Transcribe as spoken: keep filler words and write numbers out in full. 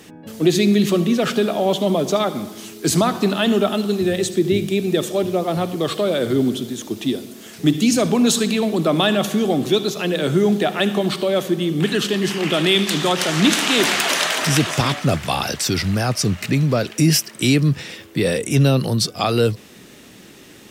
Und deswegen will ich von dieser Stelle aus nochmal sagen, es mag den einen oder anderen in der S P D geben, der Freude daran hat, über Steuererhöhungen zu diskutieren. Mit dieser Bundesregierung unter meiner Führung wird es eine Erhöhung der Einkommensteuer für die mittelständischen Unternehmen in Deutschland nicht geben. Diese Partnerwahl zwischen Merz und Klingbeil ist eben, wir erinnern uns alle,